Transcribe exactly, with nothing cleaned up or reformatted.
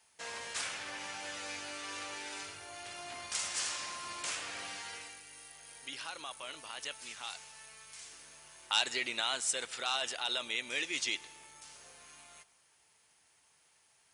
બિહારમાં પણ ભાજપની હાર. આરજેડીના સરફરાજ આલમે મેળવી જીત.